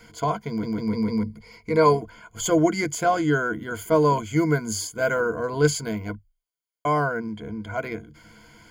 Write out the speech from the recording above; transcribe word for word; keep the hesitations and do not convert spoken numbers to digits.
talking with, you know, so what do you tell your, your fellow humans that are, are listening? Are and, and how do you